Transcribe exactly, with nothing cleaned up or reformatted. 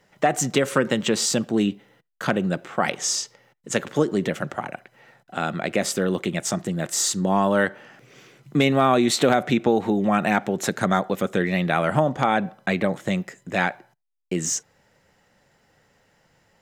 That's different than just simply cutting the price. It's a completely different product. Um, I guess they're looking at something that's smaller. Meanwhile, you still have people who want Apple to come out with a thirty-nine dollars HomePod. I don't think that is